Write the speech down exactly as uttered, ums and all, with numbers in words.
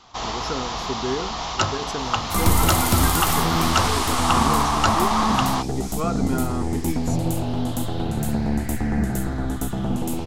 הראש הסודר, ובעצם החלק הנפרד מהמאיץ.